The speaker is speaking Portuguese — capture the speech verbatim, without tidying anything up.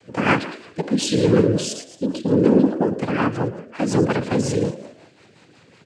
Só para fazer